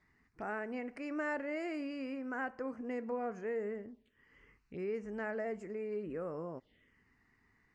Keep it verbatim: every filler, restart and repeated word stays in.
Panienki Maryi, Matuchny Boży, i znaleźli ją.